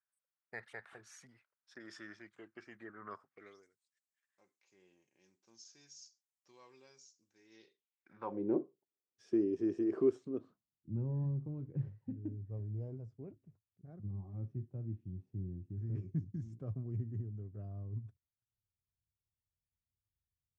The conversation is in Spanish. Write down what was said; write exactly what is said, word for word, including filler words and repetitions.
Sí, sí, sí, sí, creo que sí tiene un ojo color de noche. Ok, entonces tú hablas de ¿Dominó? Sí, sí, sí, justo. No, ¿cómo que? Eh, Probabilidad de la suerte, claro. No, sí está difícil, sí está Sí, difícil. está muy underground.